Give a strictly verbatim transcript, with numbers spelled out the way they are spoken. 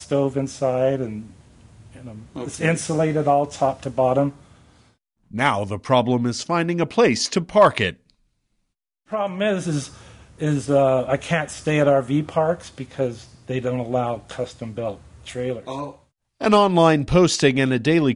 stove inside, and, and um, okay. It's insulated all top to bottom. Now the problem is finding a place to park it. Problem is, is, is uh, I can't stay at R V parks because they don't allow custom-built trailers. Oh. An online posting and a daily